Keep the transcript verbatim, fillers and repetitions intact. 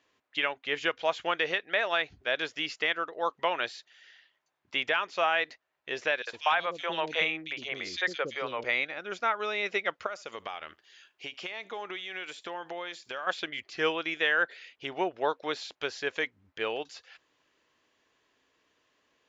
you know, gives you a plus one to hit melee. That is the standard orc bonus. The downside is that his five of Feel No Pain became a six of Feel No Pain, and there's not really anything impressive about him. He can go into a unit of Storm Boys. There are some utility there. He will work with specific builds.